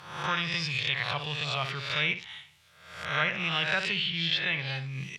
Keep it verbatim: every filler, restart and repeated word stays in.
recording things, if you take a couple of things off your plate, right? I mean, like, that's a huge thing. And then